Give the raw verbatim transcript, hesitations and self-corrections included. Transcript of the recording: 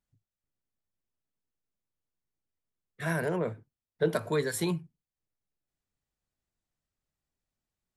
Caramba, tanta coisa assim?